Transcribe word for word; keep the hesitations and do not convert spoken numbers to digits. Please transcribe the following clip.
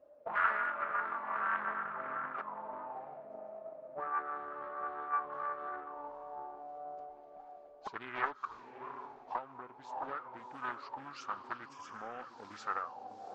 Zeriok, joan berbiztuak ditu dauzku San Felizismo elizara.